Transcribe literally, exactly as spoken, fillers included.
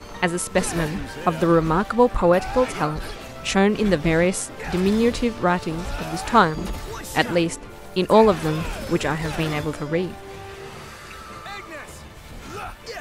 as a specimen of the remarkable poetical talent shown in the various diminutive writings of this time, at least in all of them which I have been able to read.